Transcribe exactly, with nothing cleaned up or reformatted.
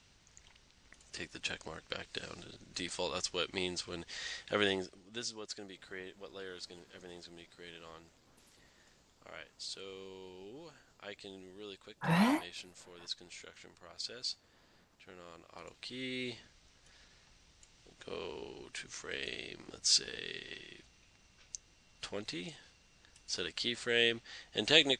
take the check mark back down to default. That's what it means when everything's, this is what's going to be created, what layer is going to, everything's going to be created on. Alright, so I can really quick do animation for this construction process. Turn on auto key, go to frame, let's say twenty, set a keyframe, and technically